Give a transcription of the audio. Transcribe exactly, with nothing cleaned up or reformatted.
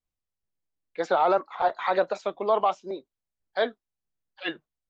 كاس العالم ح- حاجه بتحصل كل اربع سنين. حلو. حلو.